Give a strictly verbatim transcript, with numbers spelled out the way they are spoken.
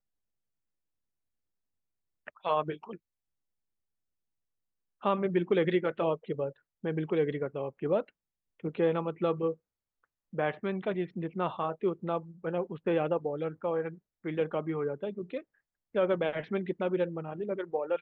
हाँ बिल्कुल। हाँ मैं बिल्कुल एग्री करता हूँ आपकी बात। मैं बिल्कुल एग्री करता हूँ आपकी बात। क्योंकि है ना मतलब बैट्समैन का जिस जितना हाथ है उतना है ना उससे ज़्यादा बॉलर का और फील्डर का भी हो जाता है। क्योंकि कि अगर बैट्समैन कितना भी रन बना ले, अगर बॉलर